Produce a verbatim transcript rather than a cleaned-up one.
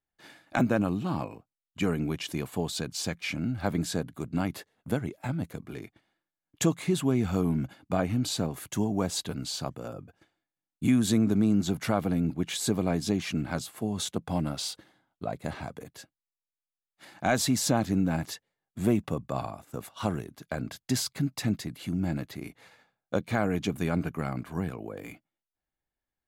and then a lull, during which the aforesaid section, having said good-night very amicably, took his way home by himself to a western suburb, using the means of travelling which civilization has forced upon us like a habit. As he sat in that vapour bath of hurried and discontented humanity, a carriage of the Underground Railway,